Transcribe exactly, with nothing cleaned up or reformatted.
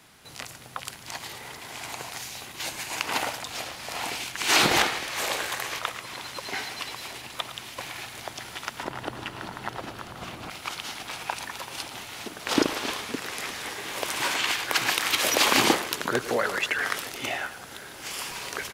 Good boy, Oyster. Yeah.